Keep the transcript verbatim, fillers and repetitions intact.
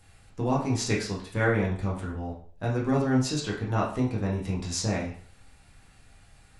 The walking sticks looked very uncomfortable, and the brother and sister could not think of anything to say.